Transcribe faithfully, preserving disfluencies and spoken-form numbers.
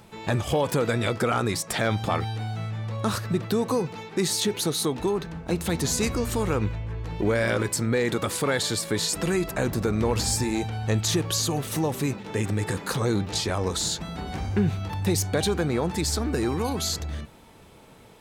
and hotter than your granny's temper. Ach, McDougal, these chips are so good, I'd fight a seagull for them. Well, it's made of the freshest fish straight out of the North Sea, and chips so fluffy they'd make a cloud jealous. Mm, tastes better than the Auntie Sunday roast.